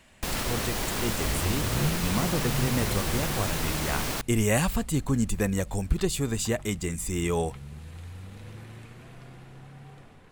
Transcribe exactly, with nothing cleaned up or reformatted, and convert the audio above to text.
Project Agency nĩ mathondekire network ya kwaranĩria ĩrĩa yabatie kũnyitithania kompyuta ciothe cia agency ĩyo.